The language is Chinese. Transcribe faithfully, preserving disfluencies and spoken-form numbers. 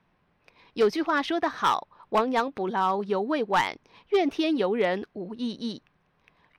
有句话说得好，亡羊补牢犹未晚，怨天尤人无意义。